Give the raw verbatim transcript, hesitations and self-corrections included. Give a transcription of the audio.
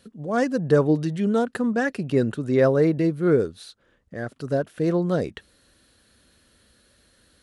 Why the devil did you not come back again to the Allée des Veuves after that fatal night?"